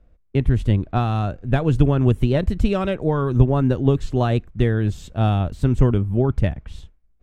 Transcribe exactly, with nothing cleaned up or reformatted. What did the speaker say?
Interesting. Uh, that was the one with the entity on it, or the one that looks like there's uh, some sort of vortex?